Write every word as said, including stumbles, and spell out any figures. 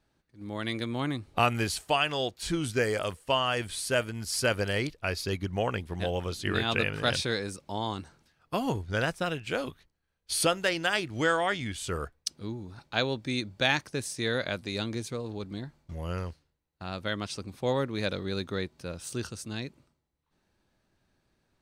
Good morning, good morning. On this final Tuesday of five seven seven eight, I say good morning from yep. all of us here now at J M N. Now the pressure is on. Oh, now that's not a joke. Sunday night, where are you, sir? Ooh, I will be back this year at the Young Israel of Woodmere. Wow. Uh, very much looking forward. We had a really great uh, Slichus night.